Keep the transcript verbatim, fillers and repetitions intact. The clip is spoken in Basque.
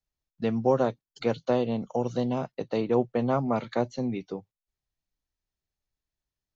Denborak gertaeren ordena eta iraupena markatzen ditu.